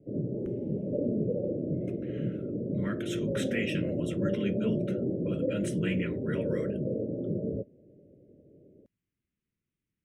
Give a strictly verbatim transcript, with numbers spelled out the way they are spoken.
Marcus Hook Station was originally built by the Pennsylvania Railroad.